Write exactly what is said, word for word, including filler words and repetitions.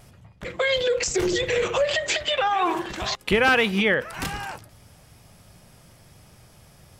Wait, look, so cute. I can pick it up. Get out of here.